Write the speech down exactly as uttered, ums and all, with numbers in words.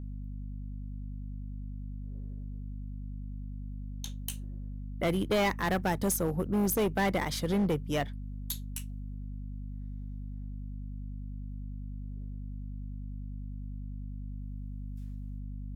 ɗari ɗaya a raba ta sau hudu zai bada ashirin da biyar.